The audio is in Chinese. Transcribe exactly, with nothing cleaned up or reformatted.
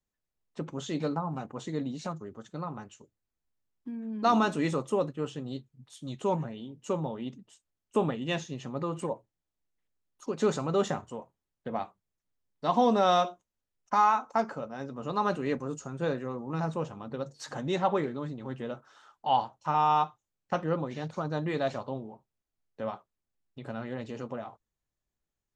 这不是一个浪漫，不是一个理想主义，不是个浪漫主义。嗯，浪漫主义所做的就是你你做每一做某一做每一件事情什么都做，做就什么都想做，对吧？然后呢，他他可能怎么说？浪漫主义也不是纯粹的，就是无论他做什么，对吧？肯定他会有的东西，你会觉得哦，他他比如说某一天突然在虐待小动物，对吧？你可能有点接受不了。